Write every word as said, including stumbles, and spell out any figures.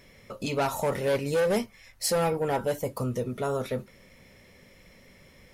y bajorrelieves son algunas veces contemplados